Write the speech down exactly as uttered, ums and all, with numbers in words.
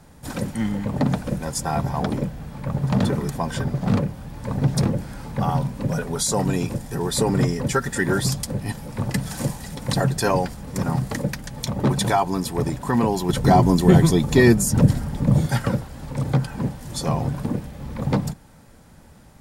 Mm-hmm. That's not how we typically function. Um, but with so many, there were so many trick-or-treaters, it's hard to tell, you know, which goblins were the criminals, which goblins were actually kids. So